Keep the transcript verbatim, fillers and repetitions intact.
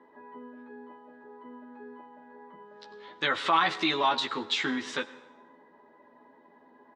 There are five theological truths that